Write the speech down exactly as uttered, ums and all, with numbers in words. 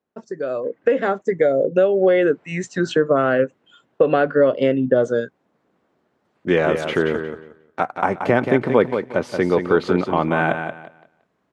have to go. They have to go. No way that these two survive, but my girl Annie doesn't. Yeah, that's yeah, true. true. I, I, can't I can't think, think of like, like a single person, person on that